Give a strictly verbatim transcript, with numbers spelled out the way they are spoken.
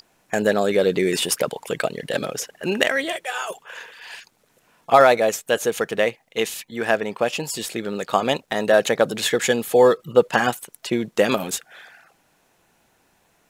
and then all you gotta do is just double click on your demos, and there you go. Alright guys, that's it for today. If you have any questions, just leave them in the comment, and uh, check out the description for the path to demos.